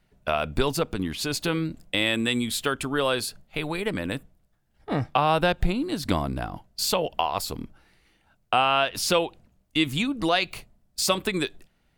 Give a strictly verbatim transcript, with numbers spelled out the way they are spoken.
uh, builds up in your system, and then you start to realize, hey, wait a minute, hmm. uh, that pain is gone now. So awesome. Uh, so if you'd like something that